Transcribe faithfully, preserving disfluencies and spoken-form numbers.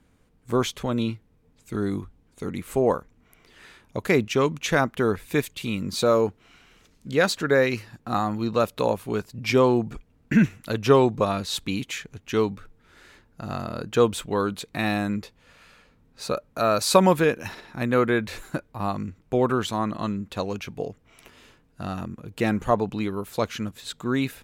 verse twenty through thirty-four. Okay, Job chapter fifteen. So yesterday uh, we left off with Job, a Job uh, speech, a Job, uh, Job's words, and so, uh, some of it I noted um, borders on unintelligible. Um, again, probably a reflection of his grief.